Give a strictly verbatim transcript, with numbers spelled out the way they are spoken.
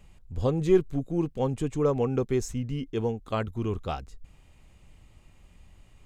ভঞ্জের পুকুর পঞ্চচূড়া মণ্ডপে সিডি এবং কাঠগুঁড়োর কাজ